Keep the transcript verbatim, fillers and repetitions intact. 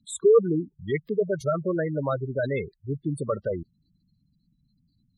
స్కోర్లు వ్యక్తిగత ట్రాంపోలైన్ల మాదిరిగానే గుర్తించబడతాయి.